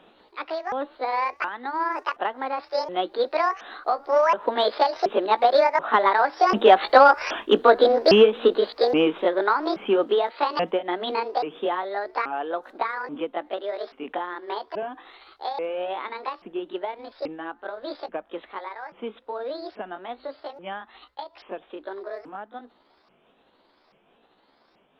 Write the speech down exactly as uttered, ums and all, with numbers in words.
Ακριβώς πάνω τα πράγματα στην Κύπρο, όπου έχουμε εισέλθει σε μια περίοδο χαλαρώσεων και αυτό υπό την πίεση της κοινής γνώμης, η οποία φαίνεται να μην αντέχει άλλο τα lockdown και τα περιοριστικά μέτρα. Ε, αναγκάστηκε η κυβέρνηση να προβεί σε κάποιες χαλαρώσεις που οδήγησαν αμέσως σε μια έξαρση των κρούσματων.